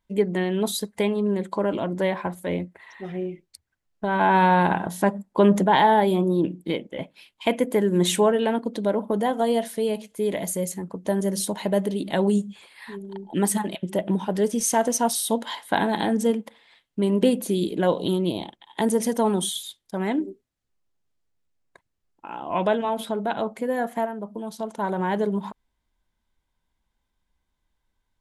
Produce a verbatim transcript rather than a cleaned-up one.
جدا، النص التاني من الكرة الأرضية حرفيا. صحيح. ف... فكنت بقى يعني حتة المشوار اللي أنا كنت بروحه ده غير فيا كتير. أساسا كنت أنزل الصبح بدري قوي. مم. مثلا إمت- محاضرتي الساعة تسعة الصبح، فأنا أنزل من بيتي لو يعني أنزل ستة ونص، تمام. عقبال ما أوصل بقى وكده فعلا بكون وصلت على ميعاد المحاضرة.